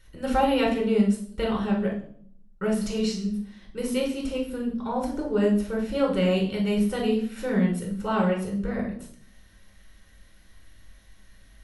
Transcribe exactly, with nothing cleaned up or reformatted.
In the Friday afternoons, they don't have re- recitations. Miss Stacy takes them all to the woods for a field day, and they study ferns and flowers and birds.